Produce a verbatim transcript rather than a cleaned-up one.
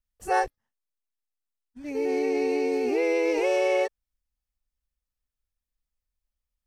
set, lead.